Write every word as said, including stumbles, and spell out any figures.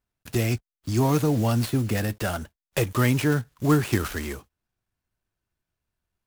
Day, you're the ones who get it done. At Grainger, we're here for you.